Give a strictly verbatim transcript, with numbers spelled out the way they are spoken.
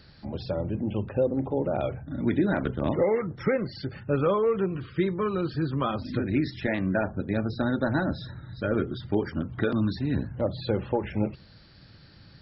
was sounded until Kirban called out. Uh, we do have a dog. Old Prince, as old and feeble as his master. But he's chained up at the other side of the house, so it was fortunate Kirban was here. Not so fortunate.